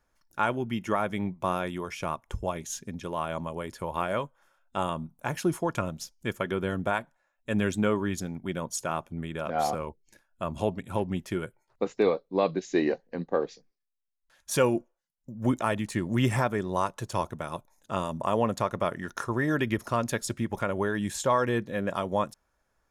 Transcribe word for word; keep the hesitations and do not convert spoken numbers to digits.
I will be driving by your shop twice in July on my way to Ohio. Um, actually four times if I go there and back, and there's no reason we don't stop and meet up. No. So um, hold me, hold me to it. Let's do it. Love to see you in person. So we, I do too. We have a lot to talk about. Um, I want to talk about your career to give context to people, kind of where you started. And I want